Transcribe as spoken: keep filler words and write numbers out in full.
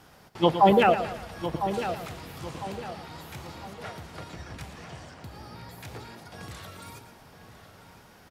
You'll find out. You'll find out. You'll find out.